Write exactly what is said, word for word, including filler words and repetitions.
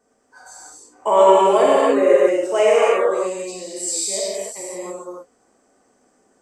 On one, the player will change his shift and